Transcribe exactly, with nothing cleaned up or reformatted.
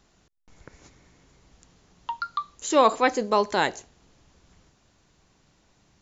все хватит болтать